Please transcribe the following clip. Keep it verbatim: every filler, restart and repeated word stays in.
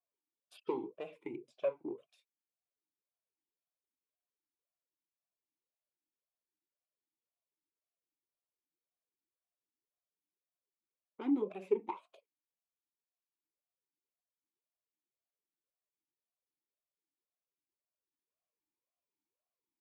Sim, perfeito, de acordo. Ah, não, prefiro parque.